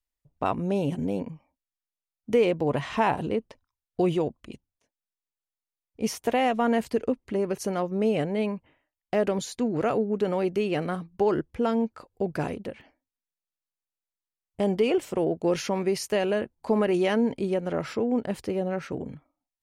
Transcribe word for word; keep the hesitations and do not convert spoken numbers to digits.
mening. Det är både härligt och jobbigt. I strävan efter upplevelsen av mening är de stora orden och idéerna bollplank och guider. En del frågor som vi ställer kommer igen i generation efter generation.